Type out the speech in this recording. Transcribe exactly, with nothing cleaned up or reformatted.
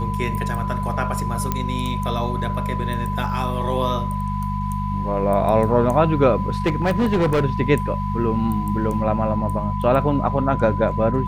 Mungkin kecamatan kota pasti masuk ini kalau udah pakai Benedetta Alroll. Kalau Alrollnya kan juga stick match-nya juga baru sedikit kok, belum belum lama-lama banget. Soalnya akun akun agak-agak baru